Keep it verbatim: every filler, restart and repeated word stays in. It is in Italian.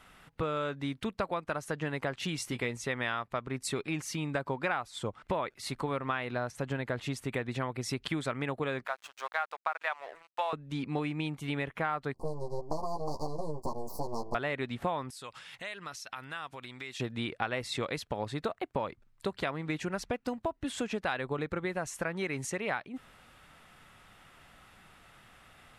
di tutta quanta la stagione calcistica insieme a Fabrizio il Sindaco Grasso. Poi, siccome ormai la stagione calcistica diciamo che si è chiusa, almeno quella del calcio giocato, parliamo un po' di movimenti di mercato e quindi di Barella all'Inter insieme a Valerio Di Fonso, Elmas a Napoli invece di Alessio Esposito, e poi tocchiamo invece un aspetto un po' più societario con le proprietà straniere in Serie A.